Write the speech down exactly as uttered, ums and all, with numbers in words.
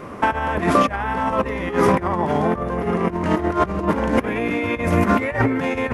This child is gone. Please forgive me.